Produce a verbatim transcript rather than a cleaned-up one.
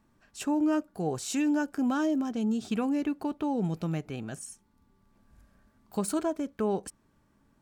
小学校就学前までに広げることを求めています。子育てと